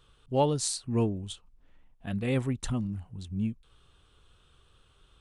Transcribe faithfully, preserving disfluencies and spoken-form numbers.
Wallace rose, and every tongue was mute.